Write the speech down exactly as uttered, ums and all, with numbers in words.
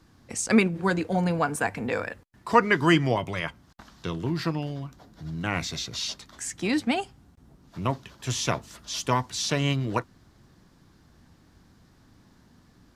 I mean, we're the only ones that can do it. Couldn't agree more, Blair. Delusional narcissist. Excuse me? Note to self, stop saying what